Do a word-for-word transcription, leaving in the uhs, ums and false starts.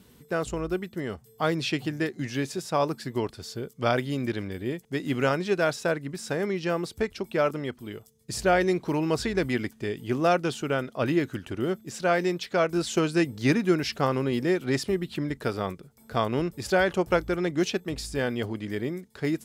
sonra da bitmiyor. Aynı şekilde ücretsiz sağlık sigortası, vergi indirimleri ve İbranice dersler gibi sayamayacağımız pek çok yardım yapılıyor. İsrail'in kurulmasıyla birlikte yıllardır süren Aliye kültürü, İsrail'in çıkardığı sözde geri dönüş kanunu ile resmi bir kimlik kazandı. Kanun, İsrail topraklarına göç etmek isteyen Yahudilerin kayıt